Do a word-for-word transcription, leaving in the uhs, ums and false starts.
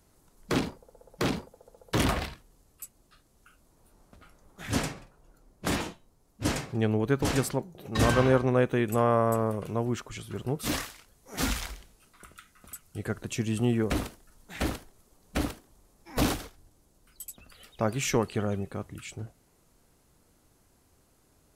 Не, ну вот это вот я слаб... Надо, наверное, на этой, на, на вышку сейчас вернуться. И как-то через нее. Так, еще керамика, отлично.